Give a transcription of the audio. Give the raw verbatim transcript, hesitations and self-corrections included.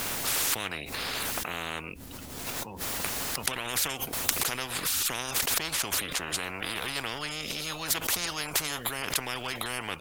funny, um, but also kind of soft facial features, and you know, he, he was appealing to your grand, to my white grandmother.